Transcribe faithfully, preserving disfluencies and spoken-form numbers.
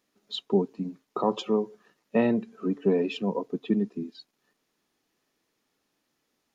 sporting, cultural, and recreational opportunities.